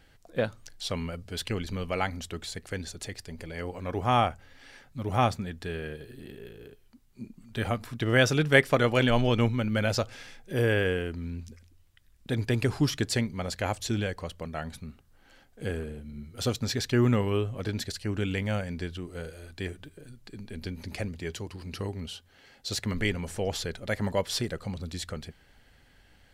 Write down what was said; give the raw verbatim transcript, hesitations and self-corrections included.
ja. som beskriver ligesom, hvor langt en stykke sekvens af tekst den kan lave. Og når du har, når du har sådan et... Øh, det, har, det bevæger sig lidt væk fra det oprindelige område nu, men, men altså... Øh, den, den kan huske ting, man har skal have haft tidligere i korrespondancen. Øh, og så hvis den skal skrive noget, og den skal skrive det længere, end det, du, øh, det, den, den, den kan med de her to tusind tokens, så skal man bede om at fortsætte, og der kan man godt se, der kommer sådan en discontent.